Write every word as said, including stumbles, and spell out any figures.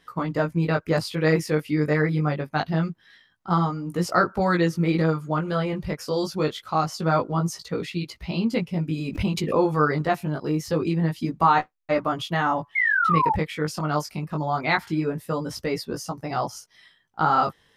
Coin Dev meetup yesterday, so if you were there, you might have met him. Um, this artboard is made of one million pixels, which cost about one Satoshi to paint and can be painted over indefinitely. So even if you buy a bunch now to make a picture, someone else can come along after you and fill in the space with something else. Uh,